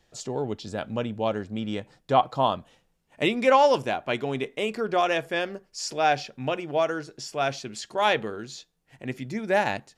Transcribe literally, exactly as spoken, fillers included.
store, which is at muddy waters media dot com. And you can get all of that by going to anchor dot f m slash muddy waters slash subscribers. And if you do that,